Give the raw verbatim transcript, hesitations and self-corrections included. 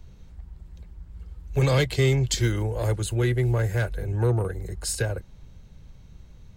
When I came to, I was waving my hat and murmuring ecstatic.